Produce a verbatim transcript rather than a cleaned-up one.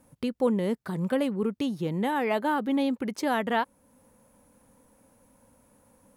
குட்டி பொண்ணு கண்களை உருட்டி என்ன அழகா அபிநயம் பிடிச்சு ஆடுறா.